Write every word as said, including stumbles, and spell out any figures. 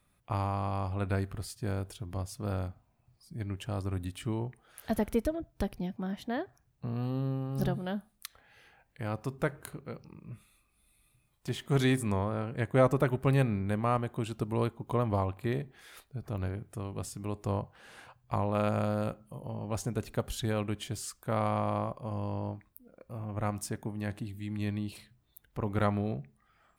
a hledají prostě třeba své jednu část rodičů. A tak ty tomu tak nějak máš, ne? Mm, Zrovna. Já to tak... Těžko říct, no. Jako já to tak úplně nemám, jako že to bylo jako kolem války. To nevím, to asi bylo to. Ale o, vlastně teďka přijel do Česka o, v rámci jako v nějakých výměnných programů